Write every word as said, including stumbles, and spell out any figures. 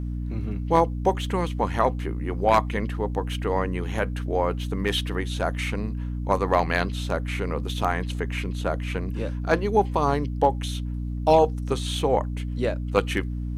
Mm-hmm. Well, bookstores will help you. You walk into a bookstore and you head towards the mystery section or the romance section or the science fiction section, yeah. and you will find books of the sort yeah. that you've